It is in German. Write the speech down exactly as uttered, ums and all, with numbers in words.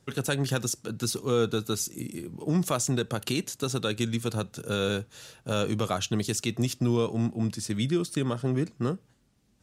Ich wollte gerade sagen, mich hat das, das, das, das umfassende Paket, das er da geliefert hat, äh, äh, überrascht. Nämlich es geht nicht nur um, um diese Videos, die er machen will, ne?